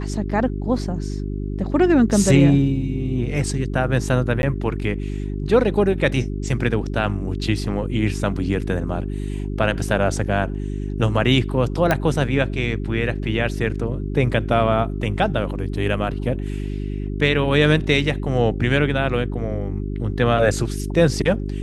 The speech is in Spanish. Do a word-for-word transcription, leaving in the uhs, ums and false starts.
a sacar cosas. Te juro que me encantaría. Sí, eso yo estaba pensando también porque yo recuerdo que a ti siempre te gustaba muchísimo ir zambullirte en el mar para empezar a sacar los mariscos, todas las cosas vivas que pudieras pillar, ¿cierto? Te encantaba, te encanta, mejor dicho, ir a mariscar. Pero obviamente ellas como, primero que nada, lo ven como un tema de subsistencia